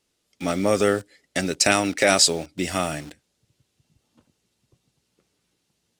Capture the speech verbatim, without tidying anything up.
my mother and the town castle behind.